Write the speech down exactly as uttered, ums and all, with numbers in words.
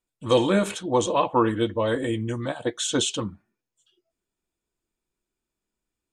The lift was operated by a pneumatic system.